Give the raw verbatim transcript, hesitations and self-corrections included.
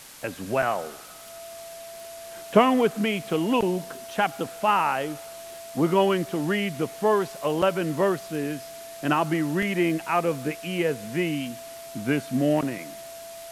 as well. Turn with me to Luke chapter five. We're going to read the first eleven verses, and I'll be reading out of the E S V this morning.